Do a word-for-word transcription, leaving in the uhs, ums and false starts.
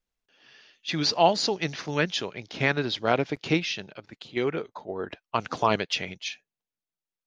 She was also influential in Canada's ratification of the Kyoto Accord on climate change.